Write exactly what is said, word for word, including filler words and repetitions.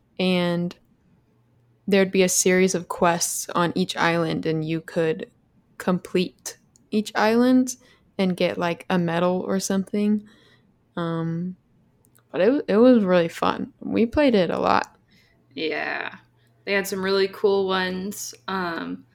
and there'd be a series of quests on each island, and you could complete each island and get like a medal or something. Um, but it it was really fun. We played it a lot. Yeah, they had some really cool ones. Um,